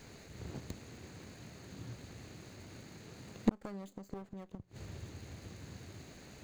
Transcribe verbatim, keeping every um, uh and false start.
А, конечно, слов нету.